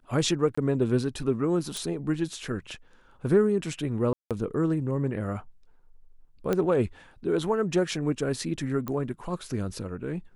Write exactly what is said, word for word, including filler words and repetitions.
I should recommend a visit to the ruins of Saint Bridget's Church, a very interesting relic of the early Norman era. By the way, there is one objection which I see to your going to Croxley on Saturday.